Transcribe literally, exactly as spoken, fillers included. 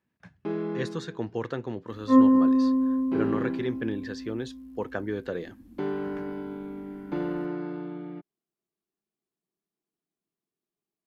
Estos se comportan como procesos normales, pero no requieren penalizaciones por cambio de tarea.